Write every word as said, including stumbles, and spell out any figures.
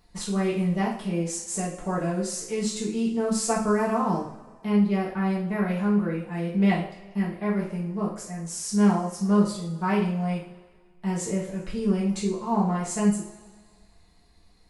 The best way in that case, said Porthos, is to eat no supper at all. And yet I am very hungry, I admit, and everything looks and smells most invitingly, as if appealing to all my senses.